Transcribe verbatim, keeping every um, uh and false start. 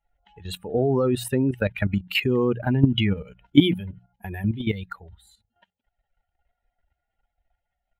It is for all those things that can be cured and endured, even an M B A course.